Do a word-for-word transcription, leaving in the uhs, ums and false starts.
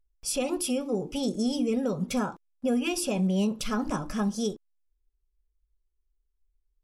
选举舞弊疑云笼罩，纽约选民长岛抗议。